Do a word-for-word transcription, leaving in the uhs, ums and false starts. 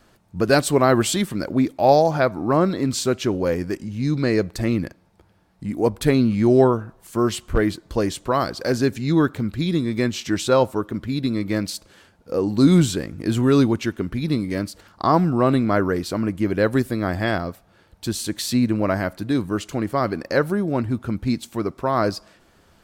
But that's what I receive from that. We all have run in such a way that you may obtain it. You obtain your first place prize, as if you were competing against yourself or competing against uh, losing is really what you're competing against. I'm running my race. I'm going to give it everything I have to succeed in what I have to do. Verse twenty-five, and everyone who competes for the prize